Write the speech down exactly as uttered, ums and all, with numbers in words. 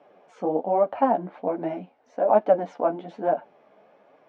for or a pan for me. So I've done this one just as a